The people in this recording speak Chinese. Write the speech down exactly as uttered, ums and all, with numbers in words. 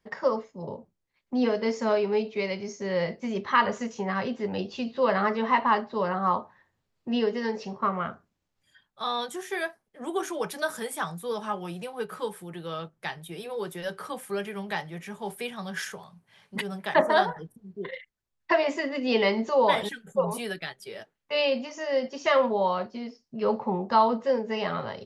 克服。你有的时候有没有觉得就是自己怕的事情，然后一直没去做，然后就害怕做，然后你有这种情况吗？嗯，就是如果说我真的很想做的话，我一定会克服这个感觉，因为我觉得克服了这种感觉之后非常的爽，你就能感受到你的进步，特别是自己能做战胜恐惧能做，的感觉。对，就是就像我就是有恐高症这样的，